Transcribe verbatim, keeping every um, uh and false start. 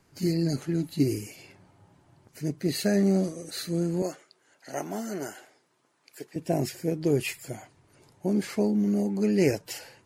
отдельных людей. К написанию своего романа «Капитанская дочка» он шел много лет.